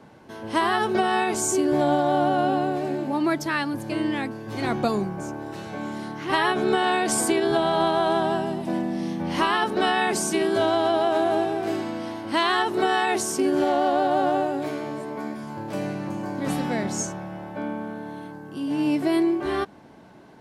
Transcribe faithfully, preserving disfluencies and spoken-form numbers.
Have mercy, Lord. One more time. Let's get it in our in our bones. Have mercy, Lord. Have mercy, Lord. Have mercy, Lord. Here's the verse. Even now.